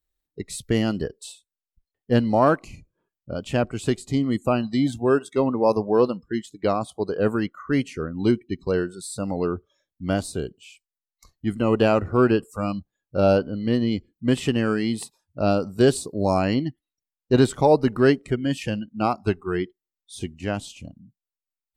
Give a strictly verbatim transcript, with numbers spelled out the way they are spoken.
expand it. In Mark uh, chapter sixteen, we find these words, "Go into all the world and preach the gospel to every creature." And Luke declares a similar message. You've no doubt heard it from uh, many missionaries, uh, this line. It is called the Great Commission, not the Great Suggestion.